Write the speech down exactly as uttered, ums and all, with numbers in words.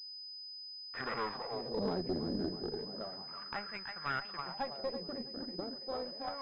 Today's all I do. I think tomorrow should be.